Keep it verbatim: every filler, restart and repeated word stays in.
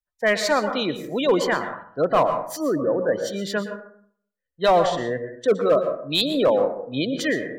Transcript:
在上帝福佑下得到自由的新生，要使这个民有、民治、